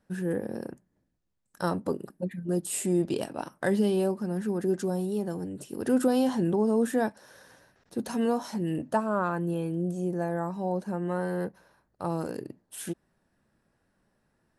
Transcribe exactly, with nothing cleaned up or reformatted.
就是啊本科生的区别吧，而且也有可能是我这个专业的问题。我这个专业很多都是，就他们都很大年纪了，然后他们